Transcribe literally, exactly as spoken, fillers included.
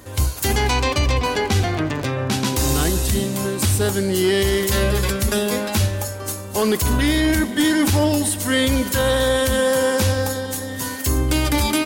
nineteen seventy-eight, on a clear, beautiful spring day,